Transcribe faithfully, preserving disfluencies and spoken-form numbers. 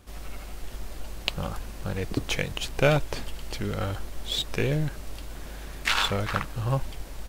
Ah, I need to change that to a stair, so I can, uh-huh.